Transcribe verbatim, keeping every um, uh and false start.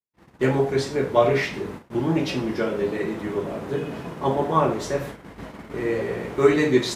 demokrasi ve barıştı. Bunun için mücadele ediyorlardı. Ama maalesef e, öyle bir